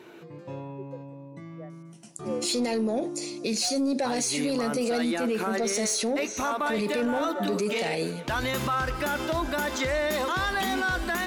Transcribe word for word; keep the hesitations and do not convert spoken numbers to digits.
Finalement, il finit par assurer l'intégralité des compensations pour les paiements de détail.